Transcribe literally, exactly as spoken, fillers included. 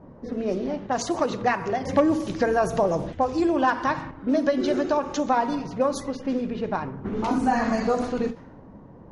Zrozumienie, ta suchość w gardle, spojówki, które nas bolą. Po ilu latach my będziemy to odczuwali w związku z tymi wyziewami? Mam znajomego, który